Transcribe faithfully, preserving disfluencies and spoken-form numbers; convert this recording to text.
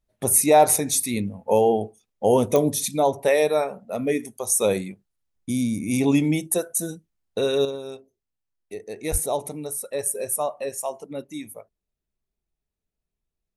passear sem destino, ou, ou então o destino altera a meio do passeio e, e limita-te eh, esse alterna- essa, essa, essa alternativa.